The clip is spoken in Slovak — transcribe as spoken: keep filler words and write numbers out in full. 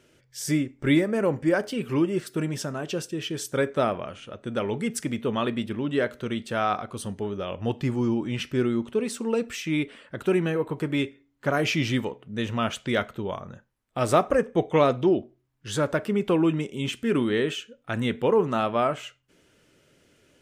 Si priemerom piatich ľudí, s ktorými sa najčastejšie stretávaš. A teda logicky by to mali byť ľudia, ktorí ťa, ako som povedal, motivujú, inšpirujú, ktorí sú lepší a ktorí majú ako keby krajší život, než máš ty aktuálne. A za predpokladu, že sa takýmito ľuďmi inšpiruješ a nie porovnávaš,